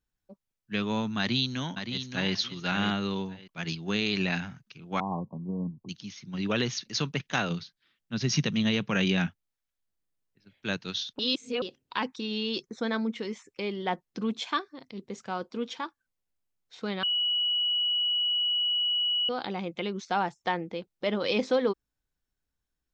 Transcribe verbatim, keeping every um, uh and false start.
Luego marino, está el sudado, parihuela, que guau, también riquísimo. Igual es, son pescados. No sé si también haya por allá esos platos. Y sí, aquí suena mucho es el- la trucha, el pescado trucha, suena, a la gente le gusta bastante, pero eso lo